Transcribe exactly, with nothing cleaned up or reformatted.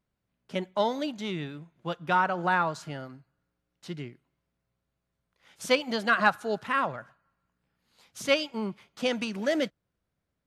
can only do what God allows him to do. Satan does not have full power. Satan can be limited